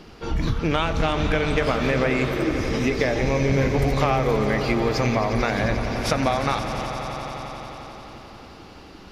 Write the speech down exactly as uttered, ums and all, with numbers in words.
ना काम करने के बहाने भाई ये कह रही मम्मी मेरे को बुखार हो रहा है कि वो संभावना है संभावना